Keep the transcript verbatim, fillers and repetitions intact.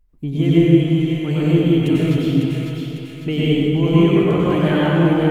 yewi o heɓi jokki ɓe ɓuri o tokka nyamugo